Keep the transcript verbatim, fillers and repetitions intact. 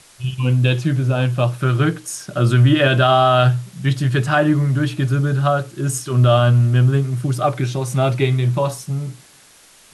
Und der Typ ist einfach verrückt. Also wie er da durch die Verteidigung durchgedribbelt hat, ist und dann mit dem linken Fuß abgeschossen hat gegen den Pfosten.